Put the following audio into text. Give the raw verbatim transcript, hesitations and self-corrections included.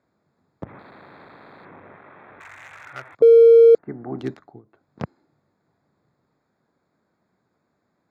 Как по-английски будет кот?